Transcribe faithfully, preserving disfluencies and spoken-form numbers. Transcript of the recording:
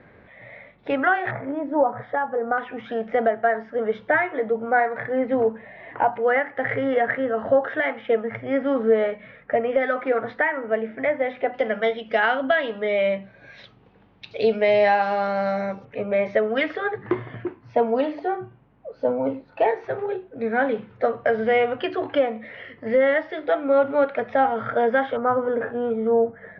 כי הם לא הכריזו עכשיו על משהו שייצא ב-אלפיים עשרים ושתיים, לדוגמה הם הכריזו, הפרויקט הכי הכי רחוק שלהם שהם הכריזו זה כנראה לא קיונה שתיים, אבל לפני זה יש קפטן אמריקה ארבע עם, עם, עם, עם סם ווילסון, סם ווילסון, סם ווילסון, כן סם ווילסון, נראה לי, טוב, אז בקיצור כן, זה סרטון מאוד מאוד קצר, הכרזה שמרוול הכריזו